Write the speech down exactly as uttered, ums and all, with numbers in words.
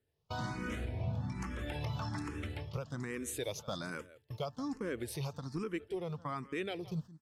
ප්‍රථමයෙන් සිරස්තල ගත උප විසිහතර තුළ වික්ටෝරියානු ප්‍රාන්තයෙන් අලුතින්